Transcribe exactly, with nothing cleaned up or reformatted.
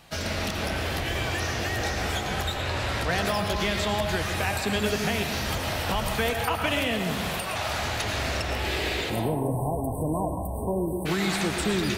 Randolph against Aldridge, backs him into the paint. Pump fake, up and in. Threes for two.